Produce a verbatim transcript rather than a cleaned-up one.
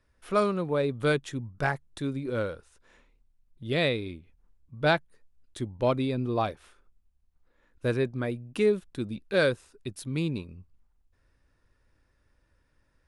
flown away virtue back to the earth, yea, back to body and life, that it may give to the earth its meaning.